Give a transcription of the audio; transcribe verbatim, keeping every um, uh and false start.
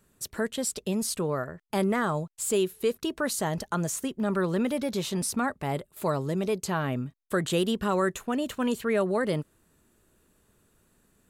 purchased in-store. And now, save fifty percent on the Sleep Number limited edition smart bed for a limited time. For J D Power twenty twenty-three award in